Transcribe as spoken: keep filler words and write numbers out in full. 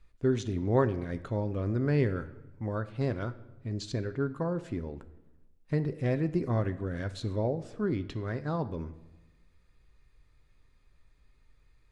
Thursday morning I called on the mayor, Mark Hanna, and Senator Garfield, and added the autographs of all three to my album.